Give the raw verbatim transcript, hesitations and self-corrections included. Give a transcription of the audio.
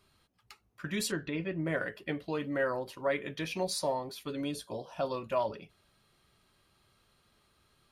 Producer David Merrick employed Merrill to write additional songs for the musical "Hello, Dolly!".